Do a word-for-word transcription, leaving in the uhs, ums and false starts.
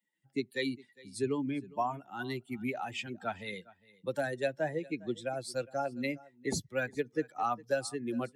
के कई जिलों में बाढ़ आने की भी आशंका है। बताया जाता है कि गुजरात सरकार ने इस प्राकृतिक आपदा से निमट